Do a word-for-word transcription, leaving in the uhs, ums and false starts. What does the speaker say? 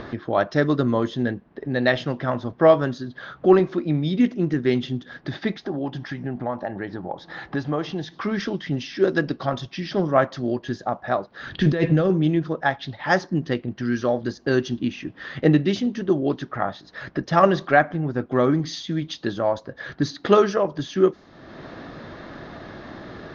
before. I tabled a motion in, in the National Council of Provinces calling for immediate intervention to fix the water treatment plant and reservoirs. This motion is crucial to ensure that the constitutional right to water is upheld. To date, no meaningful action has been taken to resolve this urgent issue. In addition to the water crisis, the town is grappling with a growing sewage disaster. The closure of the sewer